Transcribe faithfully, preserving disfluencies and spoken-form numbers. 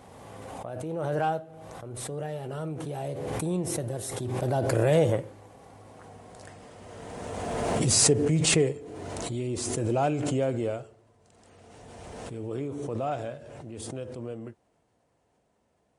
ख़वातीन व हज़रात, हम सूरह अनाम की आयत तीन से दर्स की इब्तिदा कर रहे हैं। इससे पीछे ये इस्तिदलाल किया गया कि वही खुदा है जिसने तुम्हें